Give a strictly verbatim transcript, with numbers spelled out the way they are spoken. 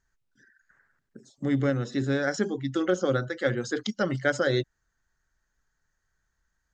Es muy bueno. Sí, ese- hace poquito un restaurante que abrió cerquita a mi casa,